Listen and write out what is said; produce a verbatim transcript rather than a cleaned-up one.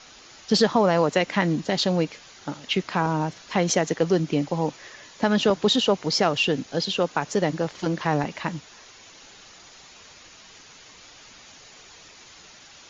这是后来我在看在圣维啊去看看一下这个论点过后，他们说不是说不孝顺，而是说把这两个分开来看。